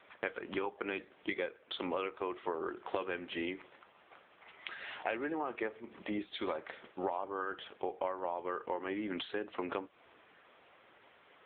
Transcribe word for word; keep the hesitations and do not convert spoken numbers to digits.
If you open it, you get some other code for Club M G. I really want to give these to like Robert or, or Robert or maybe even Sid from Gum.